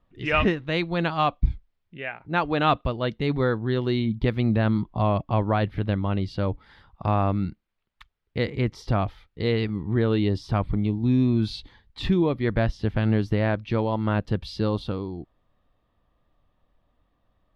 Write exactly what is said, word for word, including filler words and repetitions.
Yeah. They went up. Yeah. Not went up, but like they were really giving them a, a ride for their money. So um, it, it's tough. It really is tough when you lose two of your best defenders. They have Joel Matip still, so